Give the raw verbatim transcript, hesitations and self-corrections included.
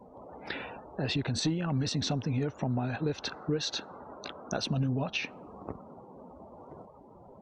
As you can see, I'm missing something here from my left wrist. That's my new watch.